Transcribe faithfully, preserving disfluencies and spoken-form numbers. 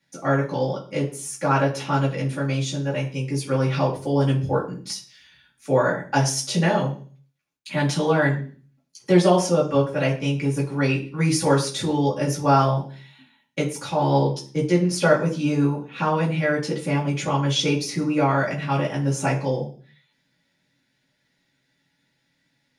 article. It's got a ton of information that I think is really helpful and important for us to know and to learn. There's also a book that I think is a great resource tool as well. It's called It Didn't Start With You: How Inherited Family Trauma Shapes Who We Are and How to End the Cycle.